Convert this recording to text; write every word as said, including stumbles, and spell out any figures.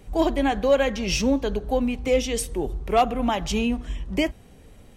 Coordenadora adjunta do Comitê Gestor, Pró Brumadinho, detalhou